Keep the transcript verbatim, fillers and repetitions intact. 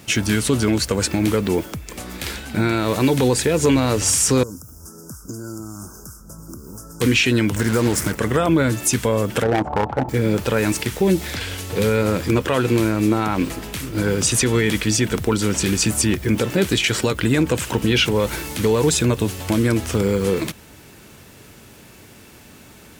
в тысяча девятьсот девяносто восьмом году. Оно было связано с помещением вредоносной программы типа «Троянский конь», направленная на сетевые реквизиты пользователей сети интернет из числа клиентов крупнейшего в Беларуси на тот момент